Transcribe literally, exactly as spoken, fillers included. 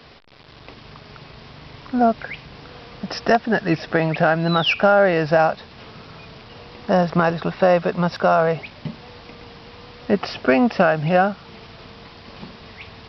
Look, it's definitely springtime. The muscari is out. There's my little favourite muscari. It's springtime here.